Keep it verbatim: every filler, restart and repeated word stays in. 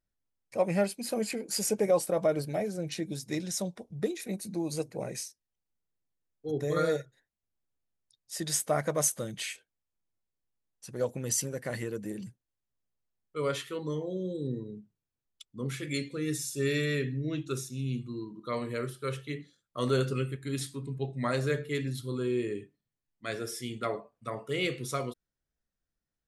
Calvin Harris, principalmente se você pegar os trabalhos mais antigos dele, são um po- bem diferentes dos atuais. Pô, qual é? Até se destaca bastante. Se você pegar o comecinho da carreira dele. Eu acho que eu não não cheguei a conhecer muito assim do, do Calvin Harris, porque eu acho que a onda eletrônica que eu escuto um pouco mais é aqueles rolê mais assim, dá, um- dá um tempo, sabe?